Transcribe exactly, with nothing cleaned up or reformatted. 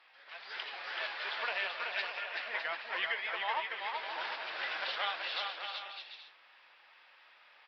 Just put a hand, put a hand. There you go. Are you going to eat them all? Eat them all? That's right.